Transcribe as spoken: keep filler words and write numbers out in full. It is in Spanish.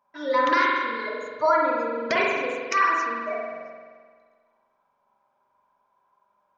La máquina dispone de diversos espacios internos.